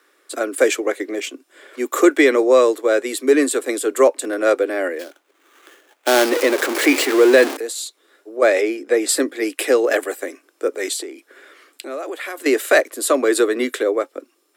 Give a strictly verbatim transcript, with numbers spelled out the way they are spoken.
and facial recognition. You could be in a world where these millions of things are dropped in an urban area, and in a completely relentless way, they simply kill everything that they see. Now, that would have the effect, in some ways, of a nuclear weapon.